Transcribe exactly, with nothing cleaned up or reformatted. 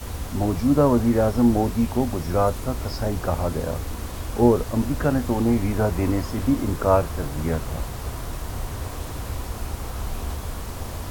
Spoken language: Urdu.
موجودہ وزیر اعظم مودی کو گجرات کا کسائی کہا گیا اور امریکہ نے تو انہیں ویزا دینے سے بھی انکار کر دیا تھا۔